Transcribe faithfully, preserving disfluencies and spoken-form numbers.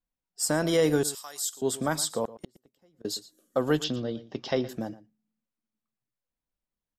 San Diego's high school's mascot is the Cavers, originally the Cavemen.